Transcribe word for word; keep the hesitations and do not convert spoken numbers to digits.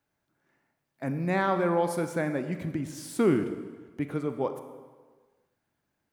And now they're also saying that you can be sued because of what